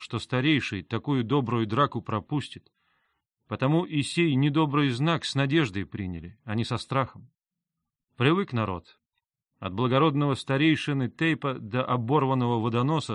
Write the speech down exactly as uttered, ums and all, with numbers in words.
что старейший такую добрую драку пропустит. Потому и сей недобрый знак с надеждой приняли, а не со страхом. Привык народ. От благородного старейшины Тейпа до оборванного водоноса